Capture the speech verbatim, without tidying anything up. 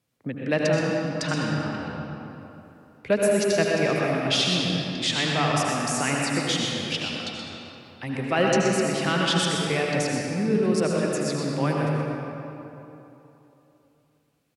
mit Blättern und Tannennadeln. Plötzlich trefft ihr auf eine Maschine, die scheinbar aus einem Science-Fiction-Film stammt. Ein gewaltiges mechanisches Gefährt, das mit müheloser Präzision Bäume